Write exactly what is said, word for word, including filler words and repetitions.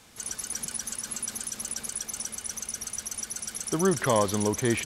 The root cause and location